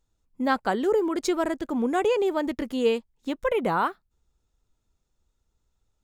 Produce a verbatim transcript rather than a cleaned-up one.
நான் கல்லூரி முடிச்சு வர்றதுக்கு முன்னாடியே நீ வந்துட்டு இருக்கியே, எப்படிடா?